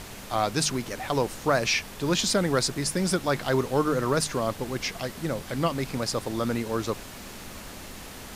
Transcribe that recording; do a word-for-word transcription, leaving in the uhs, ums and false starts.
uh, this week at HelloFresh. Delicious sounding recipes, things that like I would order at a restaurant, but which I, you know, I'm not making myself a lemony orzo.